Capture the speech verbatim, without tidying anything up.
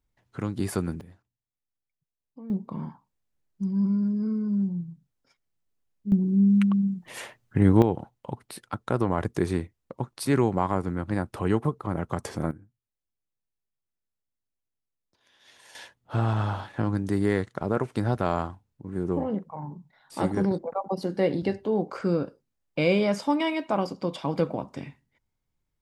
그런 게 있었는데. 그러니까. 음, 음, 그리고 억지, 아까도 말했듯이 억지로 막아두면 그냥 더 욕효과가 날 것 같아서 나는. 아, 형 근데 이게 까다롭긴 하다. 우리도 그러니까. 아, 지금 그리고 내가 봤을 때 이게 또 그 애의 성향에 따라서 또 좌우될 것 같아.